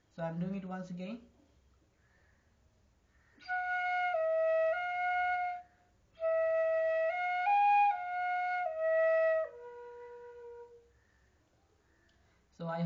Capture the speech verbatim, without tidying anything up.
So I'm doing it once again. So I